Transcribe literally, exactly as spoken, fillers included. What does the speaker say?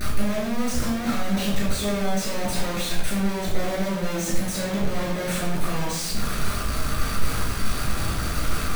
Anonymous compound contextual non-serial source removes all ways the concerned developer from the calls.